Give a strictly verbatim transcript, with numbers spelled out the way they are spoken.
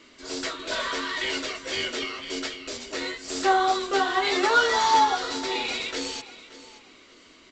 Somebody who loves me.